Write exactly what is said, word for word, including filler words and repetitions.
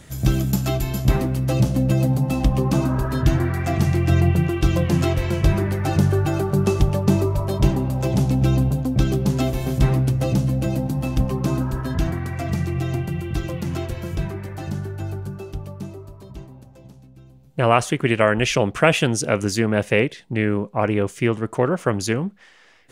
Now, last week we did our initial impressions of the Zoom F eight, new audio field recorder from Zoom.